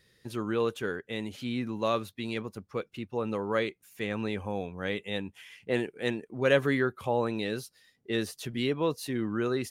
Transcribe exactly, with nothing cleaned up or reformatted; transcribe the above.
He's a realtor, and he loves being able to put people in the right family home, right? And and and whatever your calling is, is to be able to really